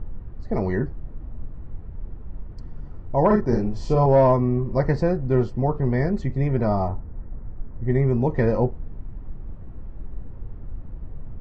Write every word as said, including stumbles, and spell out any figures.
It's kind of weird. Alright then, so um, like I said, there's more commands. You can even uh, you can even look at it. Oh.